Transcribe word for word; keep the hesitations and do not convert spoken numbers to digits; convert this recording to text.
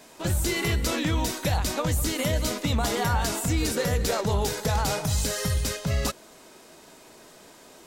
Середулюка, ой, середу ты моя, сизая головка.